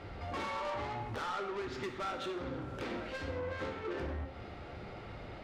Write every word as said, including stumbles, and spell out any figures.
Dal whisky facile